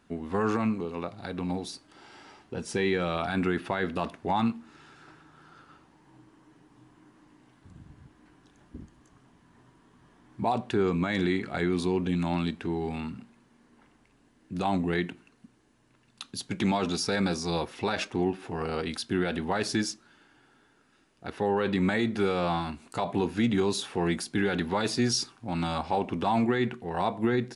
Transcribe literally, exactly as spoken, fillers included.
version, well, I don't know, let's say uh, Android five point one. But uh, mainly I use Odin only to um, downgrade. It's pretty much the same as a flash tool for uh, Xperia devices. I've already made a couple of videos for Xperia devices on uh, how to downgrade or upgrade